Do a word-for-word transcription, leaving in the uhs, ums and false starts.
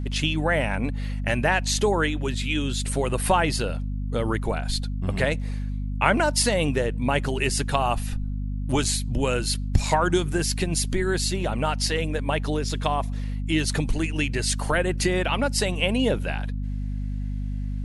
which he ran, and that story was used for the FISA uh, request, okay? Mm-hmm. I'm not saying that Michael Isikoff was was part of this conspiracy. I'm not saying that Michael Isikoff is completely discredited. I'm not saying any of that.